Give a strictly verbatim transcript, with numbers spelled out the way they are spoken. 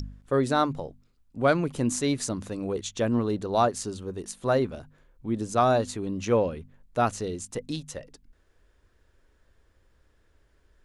For example, when we conceive something which generally delights us with its flavour, we desire to enjoy, that is, to eat it.